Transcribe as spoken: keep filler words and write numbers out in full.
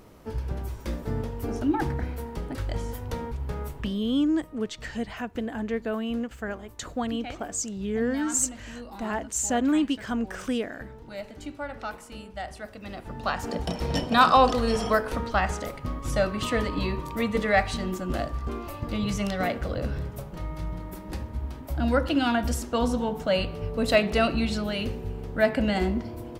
with a marker like this. Bean, which could have been undergoing for like twenty okay. plus years, that suddenly become clear. With a two-part epoxy that's recommended for plastic. Not all glues work for plastic, so be sure that you read the directions and that you're using the right glue. I'm working on a disposable plate, which I don't usually recommend.